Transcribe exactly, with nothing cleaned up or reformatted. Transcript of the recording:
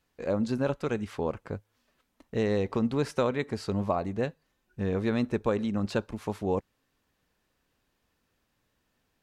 è un generatore di fork, eh, con due storie che sono valide, eh, ovviamente poi lì non c'è proof of work.